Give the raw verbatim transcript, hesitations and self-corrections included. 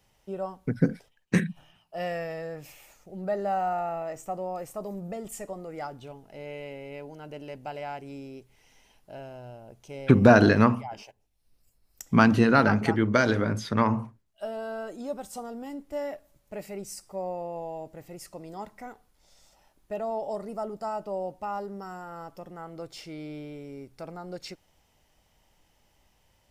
Giro. Eh, un bel, è stato, è stato un bel secondo viaggio, è una delle Baleari eh, Più che, che belle, più mi no? piace. Ma in generale anche Guarda, più belle, penso, no? eh, io personalmente preferisco, preferisco Minorca, però ho rivalutato Palma tornandoci, tornandoci